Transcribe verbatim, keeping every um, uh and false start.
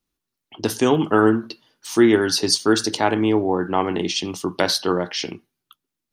The film earned Frears his first Academy Award nomination for Best Direction.